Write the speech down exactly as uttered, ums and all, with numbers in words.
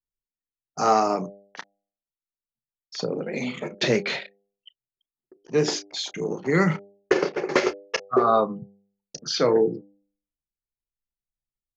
Um, so let me take this stool here. Um, so